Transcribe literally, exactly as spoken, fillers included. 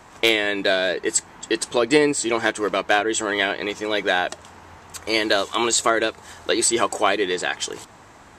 and uh, it's it's plugged in, so you don't have to worry about batteries running out, anything like that. And uh, I'm gonna just fire it up, let you see how quiet it is actually.